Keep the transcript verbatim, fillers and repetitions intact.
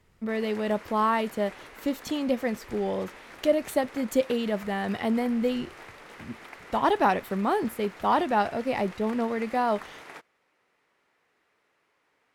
where they would apply to fifteen different schools, get accepted to eight of them, and then they thought about it for months. They thought about, okay, I don't know where to go.